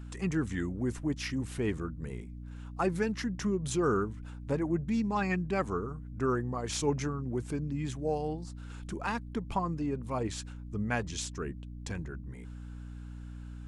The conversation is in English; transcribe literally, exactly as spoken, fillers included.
interview with which you favored me, I ventured to observe that it would be my endeavor, during my sojourn within these walls, to act upon the advice the magistrate tendered me.